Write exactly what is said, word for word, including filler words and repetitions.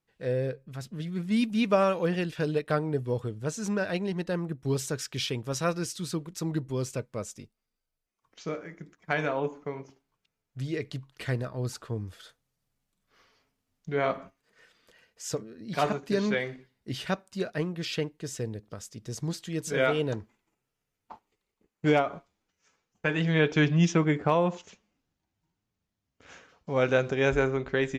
Äh, was, wie, wie, wie war eure vergangene Woche? Was ist mir eigentlich mit deinem Geburtstagsgeschenk? Was hattest du so zum Geburtstag, Basti? Es ergibt keine Auskunft. Wie ergibt keine Auskunft? Ja. So, ich habe dir, ein, hab dir ein Geschenk gesendet, Basti. Das musst du jetzt ja. erwähnen. Ja. Das hätte ich mir natürlich nie so gekauft. Weil der Andreas ja so ein crazy